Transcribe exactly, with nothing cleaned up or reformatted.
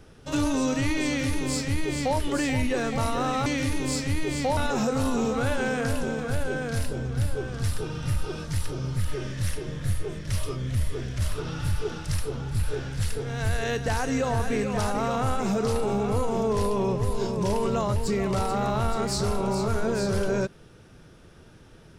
عمري يا معي محرومة دریا بین محروم مولاتی معصومه